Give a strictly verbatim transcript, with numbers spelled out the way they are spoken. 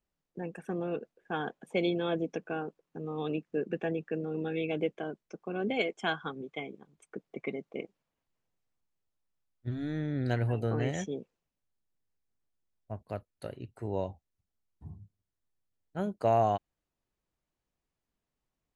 なんかそのさ、セリの味とか、あの、お肉、豚肉の旨味が出たところで、チャーハンみたいなの作ってくれて、うーん、なるほどね。美味しい。わかった。行くわ。なんか、